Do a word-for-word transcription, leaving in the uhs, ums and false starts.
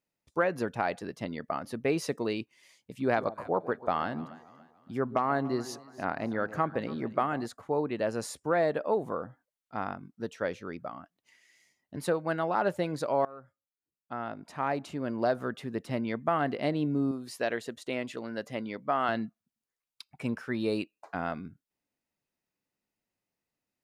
spreads are tied to the ten-year bond. So basically, if you have a corporate bond, your bond is, uh, and you're a company, your bond is quoted as a spread over um, the Treasury bond. And so when a lot of things are um, tied to and levered to the ten-year bond, any moves that are substantial in the ten-year bond can create um,